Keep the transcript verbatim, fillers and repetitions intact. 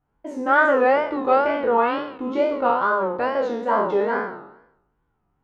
ना रे तुका तें ड्रॉइंग तुजें तुका आवडटा तशें जावचें ना.